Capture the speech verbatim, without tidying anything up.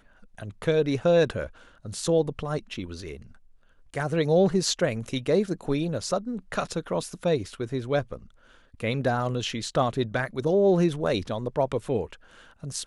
and Curdie heard her and saw the plight she was in. Gathering all his strength, he gave the queen a sudden cut across the face with his weapon, came down as she started back with all his weight on the proper foot, and